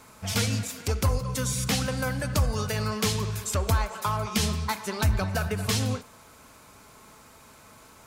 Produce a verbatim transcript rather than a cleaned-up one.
You go to school and learn the golden rule. So why are you acting like a bloody fool?